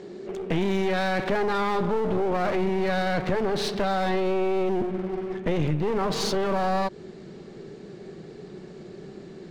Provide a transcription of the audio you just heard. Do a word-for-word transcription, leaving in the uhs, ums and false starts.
إياك نعبد وإياك نستعين اهدنا الصراط